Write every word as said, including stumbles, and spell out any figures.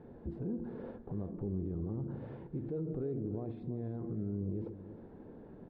ponad pół miliona i ten projekt właśnie jest